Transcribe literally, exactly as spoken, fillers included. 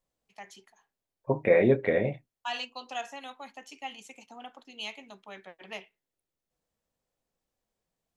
esta chica. Ok, ok. Al encontrarse de nuevo con esta chica, él dice que esta es una oportunidad que no puede perder.